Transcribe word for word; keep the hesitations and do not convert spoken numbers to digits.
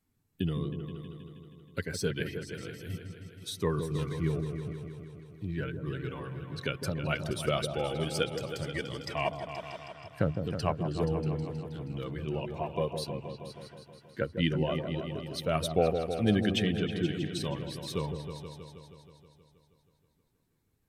you know, like I said, he started from the heel. He's got a really good arm. He's got a ton of life to his fastball. We just had a tough time getting on top, kind of the top of the zone. And, and uh, we had a lot of pop-ups and got beat a lot with his fastball. And then a good change-up, too, to keep us honest. So,